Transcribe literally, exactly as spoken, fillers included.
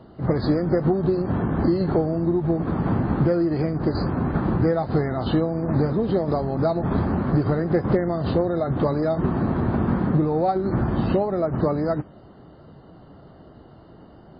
El presidente Putin y con un grupo de dirigentes de la Federación de Rusia, donde abordamos diferentes temas sobre la actualidad global, sobre la actualidad